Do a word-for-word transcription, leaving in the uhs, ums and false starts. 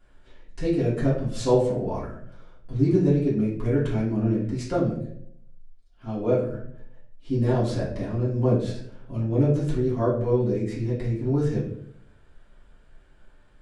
Taking a cup of sulfur water, believing that he could make better time on an empty stomach. However, he now sat down and munched on one of the three hard-boiled eggs he had taken with him.